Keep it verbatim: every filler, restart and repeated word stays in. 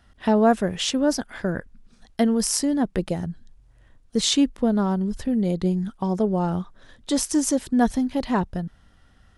However, she wasn't hurt, and was soon up again. The sheep went on with her knitting all the while, just as if nothing had happened.